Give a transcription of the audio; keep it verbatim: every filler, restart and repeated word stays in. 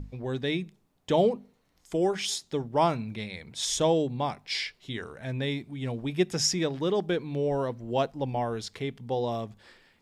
where they don't force the run game so much here. And they, you know, we get to see a little bit more of what Lamar is capable of